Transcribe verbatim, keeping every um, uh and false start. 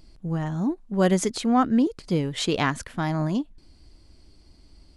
"Well, what is it you want me to do?" she asked finally.